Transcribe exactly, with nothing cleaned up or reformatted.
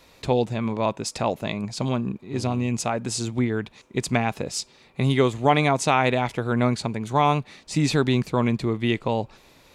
told him about this tell thing. Someone is on the inside. This is weird. It's Mathis. And he goes running outside after her, knowing something's wrong, sees her being thrown into a vehicle.